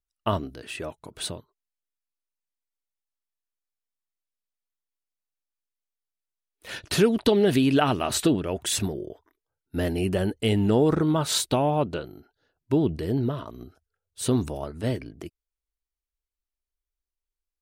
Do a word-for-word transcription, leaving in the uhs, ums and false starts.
Anders Jakobsson. Trot om ni vill alla stora och små, men i den enorma staden bodde en man som var väldigt.